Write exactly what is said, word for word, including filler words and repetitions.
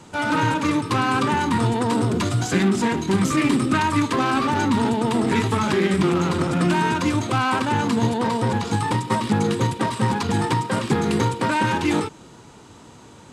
Ràdio Palamós, cent set punt cinc, Ràdio Palamós, F M, Ràdio Palamós.